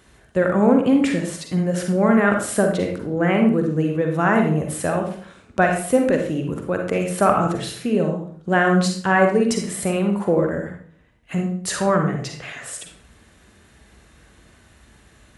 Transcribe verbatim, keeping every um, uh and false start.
their own interest in this worn-out subject languidly reviving itself by sympathy with what they saw others feel, lounged idly to the same quarter and tormented Hester.